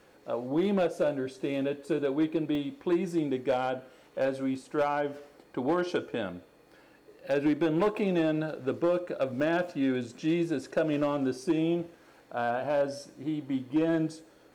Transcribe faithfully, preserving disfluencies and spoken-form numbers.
Uh, we must understand it so that we can be pleasing to God as we strive to worship Him. As we've been looking in the book of Matthew, as Jesus coming on the scene, uh, as He begins